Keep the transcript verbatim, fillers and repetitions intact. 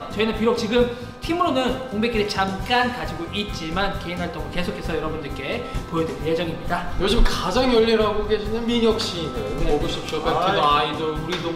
저희는 비록 지금 팀으로는 공백기를 잠깐 가지고 있지만 개인 활동을 계속해서 여러분들께 보여드릴 예정입니다. 요즘 가장 열일하고 계시는 민혁 씨는 네. 보고 싶죠. 벨트도 아이돌, 우리도